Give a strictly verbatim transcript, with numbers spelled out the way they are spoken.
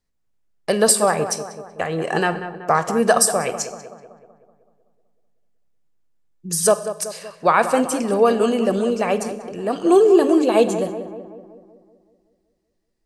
الأصفر عادي، يعني أنا بعتبر ده أصفر عادي. بالظبط. وعارفة انت اللي هو اللون الليموني العادي، اللم- لون الليمون العادي ده.